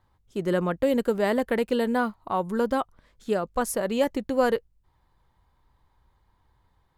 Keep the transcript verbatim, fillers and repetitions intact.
இதுல மட்டும் எனக்கு வேல கிடைக்கலன்னா அவ்ளோ தான், என் அப்பா சரியா திட்டுவாரு.